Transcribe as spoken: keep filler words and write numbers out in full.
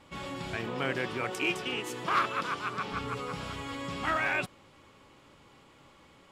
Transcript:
I murdered your T Ts! Harass!